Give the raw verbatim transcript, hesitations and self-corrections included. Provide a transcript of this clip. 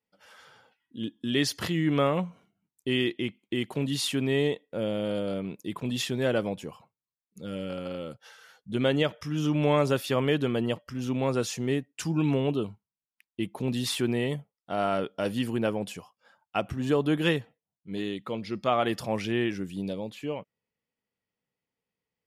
L'esprit humain est, est, est, conditionné, euh, est conditionné à l'aventure. Euh, de manière plus ou moins affirmée, de manière plus ou moins assumée, tout le monde est conditionné à, à vivre une aventure, à plusieurs degrés. Mais quand je pars à l'étranger, je vis une aventure.